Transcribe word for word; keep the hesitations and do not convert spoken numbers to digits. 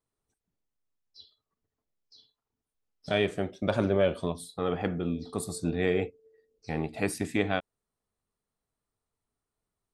ايوه فهمت، دخل دماغي خلاص. انا بحب القصص اللي هي ايه، يعني تحس فيها